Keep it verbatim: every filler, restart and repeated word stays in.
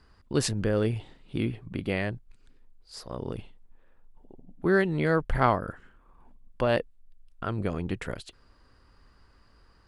"Listen, Billy," he began slowly. "We're in your power, but I'm going to trust you."